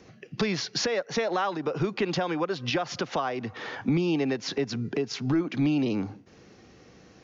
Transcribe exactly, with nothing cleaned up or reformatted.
please say it, say it loudly, but who can tell me, what does justified mean in its, its, its root meaning?